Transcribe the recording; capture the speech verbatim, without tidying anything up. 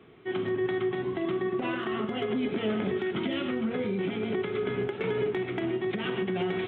Down when we build Generate, dropping that